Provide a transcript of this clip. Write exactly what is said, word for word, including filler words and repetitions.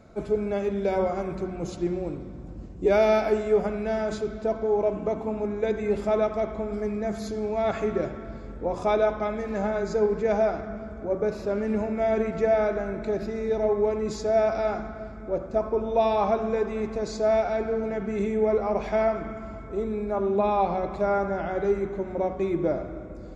تموتن إلا وأنتم مسلمون. يا أيها الناس اتقوا ربكم الذي خلقكم من نفس واحدة وخلق منها زوجها وبث منهما رجالا كثيرا ونساء واتقوا الله الذي تساءلون به والأرحام إن الله كان عليكم رقيبا.